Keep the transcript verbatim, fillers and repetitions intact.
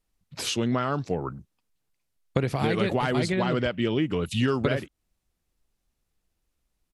swing my arm forward. But if I get, like, why was why would that be illegal if you're ready?